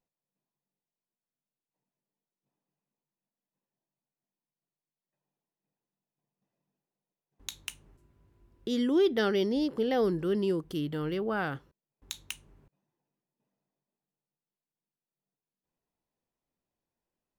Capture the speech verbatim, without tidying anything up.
Ìlú Ìdànrè ní ìpínlẹ̀ Oǹdó ni Òkè Ìdànrè wà.